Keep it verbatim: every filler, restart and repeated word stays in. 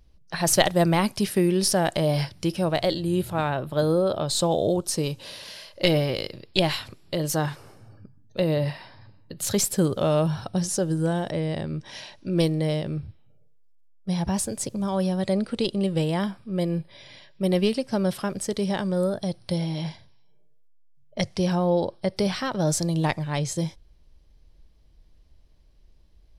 har svært ved at mærke de følelser af, det kan jo være alt lige fra vrede og sorg til, øh, ja, altså, øh, tristhed og, og så videre. Øh, men, øh, men jeg har bare sådan tænkt mig over, ja, hvordan kunne det egentlig være? Men, men er virkelig kommet frem til det her med, at, øh, at, det har jo, at det har været sådan en lang rejse.